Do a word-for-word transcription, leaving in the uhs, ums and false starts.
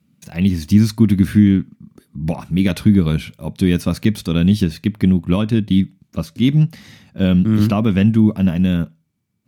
eigentlich ist dieses gute Gefühl, boah, mega trügerisch, ob du jetzt was gibst oder nicht. Es gibt genug Leute, die was geben. Ähm, mhm. Ich glaube, wenn du an eine